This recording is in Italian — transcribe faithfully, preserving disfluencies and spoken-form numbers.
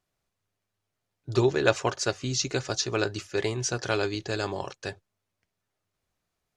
Dove la forza fisica faceva la differenza tra la vita e la morte.